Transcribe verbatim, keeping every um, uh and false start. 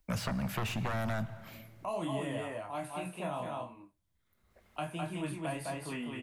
There's something fishy going on. Oh yeah, oh, yeah. I think, I think um, I think, I he, think was he was basically